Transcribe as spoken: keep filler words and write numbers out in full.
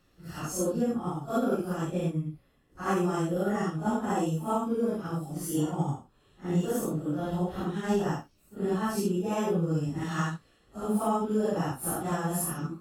นะคะโซเดียมออกก็เลยกลายเป็นไตวายเรื้อรังต้องไปฟอกเลือดเอาของเสียออกอันนี้ก็ส่งผลกระทบทำให้แบบคุณภาพชีวิตแย่ลงเลยนะคะต้องฟอกเลือดแบบสัปดาห์ละสาม